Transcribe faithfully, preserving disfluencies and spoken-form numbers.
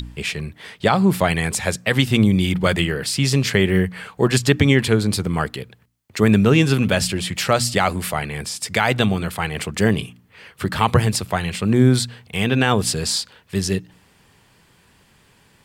Yahoo Finance has everything you need, whether you're a seasoned trader or just dipping your toes into the market. Join the millions of investors who trust Yahoo Finance to guide them on their financial journey. For comprehensive financial news and analysis, visit